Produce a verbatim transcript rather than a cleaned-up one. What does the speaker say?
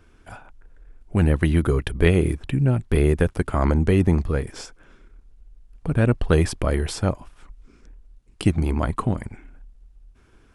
Whenever you go to bathe, do not bathe at the common bathing place, but at a place by yourself. Give me my coin.